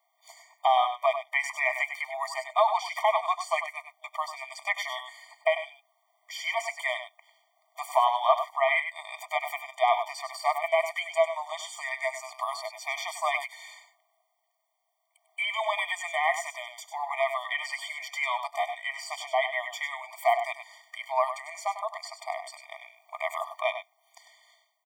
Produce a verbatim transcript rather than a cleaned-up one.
Um, but basically, I think people were saying, oh, well, she kind of looks like the, the person in this picture, and she doesn't get the follow-up, right? The benefit of the doubt with this sort of stuff, and that's being done maliciously against this person. So it's just like, even when it is an accident or whatever, it is a huge deal, but then it is such a nightmare too, and the fact that people are doing this on purpose sometimes, and, and whatever, but